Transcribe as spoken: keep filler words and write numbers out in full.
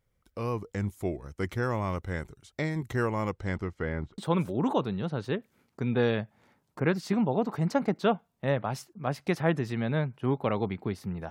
of and for the Carolina Panthers and Carolina Panther fans. 저는 모르거든요, 사실. 근데 그래도 지금 먹어도 괜찮겠죠? 예, 맛, 맛있게 잘 드시면은 좋을 거라고 믿고 있습니다.